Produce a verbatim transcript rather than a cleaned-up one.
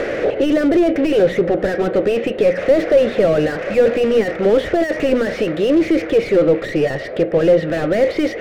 Η λαμπρή εκδήλωση που πραγματοποιήθηκε χθες τα είχε όλα. Γιορτινή ατμόσφαιρα, κλίμα συγκίνησης και αισιοδοξίας και πολλές βραβεύσεις